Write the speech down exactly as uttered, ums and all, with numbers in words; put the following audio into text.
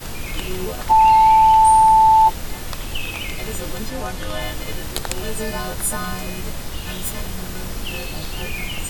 It is a winter wonderland. It is a blizzard outside. I'm telling you,